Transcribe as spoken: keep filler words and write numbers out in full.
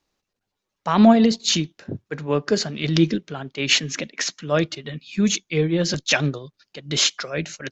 Palm oil is cheap, but workers on illegal plantations get exploited and huge areas of jungle get destroyed for its